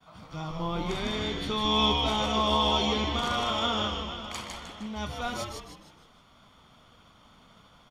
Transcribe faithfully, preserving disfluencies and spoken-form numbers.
غمای تو برای من نفس